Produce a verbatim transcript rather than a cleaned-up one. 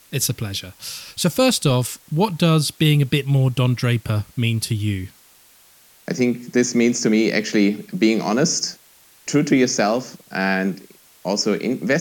It's a pleasure. So first off, what does being a bit more Don Draper mean to you? I think this means to me actually being honest, true to yourself, and also invest